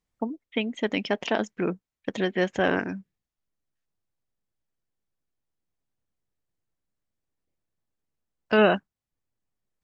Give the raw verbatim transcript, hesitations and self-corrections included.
Como assim? Você tem que ir atrás, Bru, pra trazer essa. Ah,